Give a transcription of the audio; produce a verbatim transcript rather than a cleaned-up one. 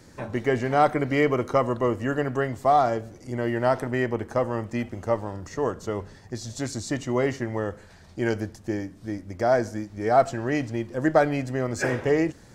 because you're not going to be able to cover both. You're going to bring five, you know, you're not going to be able to cover them deep and cover them short. So it's just a situation where, you know, the, the, the, the guys, the, the option reads need, everybody needs to be on the same page.